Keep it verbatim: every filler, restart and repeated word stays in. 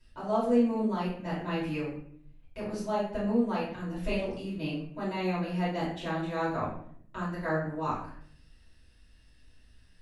A lovely moonlight met my view. It was like the moonlight on the fatal evening when Naomi had met John Jago on the garden walk.